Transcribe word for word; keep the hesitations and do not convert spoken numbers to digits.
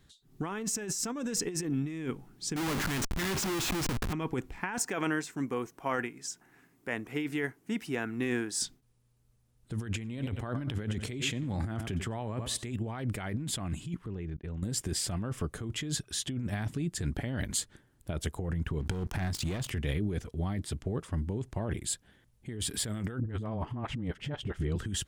Ryan says some of this isn't new. Similar transparency issues have come up with past governors from both parties. Ben Pavier, V P M News. The Virginia Department of Education will have to draw up statewide guidance on heat-related illness this summer for coaches, student-athletes, and parents. That's according to a bill passed yesterday with wide support from both parties. Here's Senator Ghazala Hashmi of Chesterfield, who